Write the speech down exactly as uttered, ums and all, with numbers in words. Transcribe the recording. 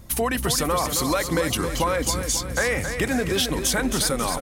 forty percent off select major appliances. And get an additional ten percent off